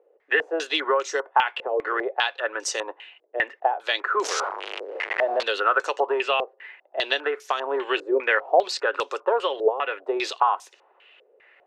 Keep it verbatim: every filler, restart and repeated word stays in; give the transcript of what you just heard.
This is the road trip at Calgary, at Edmonton, and at Vancouver. And then there's another couple days off, and then they finally resume their home schedule, but there's a lot of days off